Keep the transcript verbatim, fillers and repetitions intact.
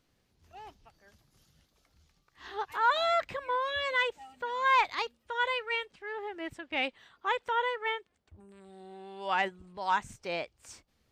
Oh, fucker. Oh, come on! I so thought nice. I thought I ran through him. It's okay. I thought I ran. Th oh, I lost it.